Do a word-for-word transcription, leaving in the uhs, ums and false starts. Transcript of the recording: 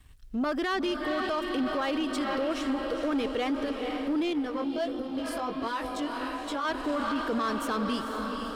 मगरा दी court of inquiry च दोश मुक्त होने परैंत्त उ'नें नवंबर उन्नी सौ बाठ च चार कोर दी कमान सांभी।